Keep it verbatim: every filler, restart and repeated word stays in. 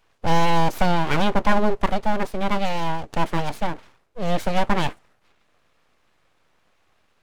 Eh, se había encontrado un perrito de una señora que, que falleció y se dio con él.